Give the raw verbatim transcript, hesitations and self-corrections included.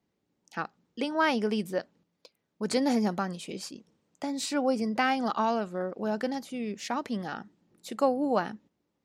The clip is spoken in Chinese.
好，另外一个例子，我真的很想帮你学习，但是我已经答应了 Oliver， 我要跟他去 shopping 啊，去购物啊。